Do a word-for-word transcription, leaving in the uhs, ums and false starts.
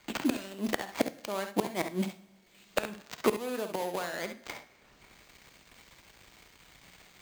names of historic women. Inscrutable words.